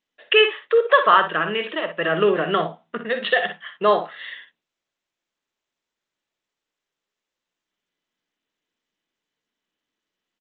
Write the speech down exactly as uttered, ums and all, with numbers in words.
Che tutto fa tranne il trapper, allora no. ceh, no.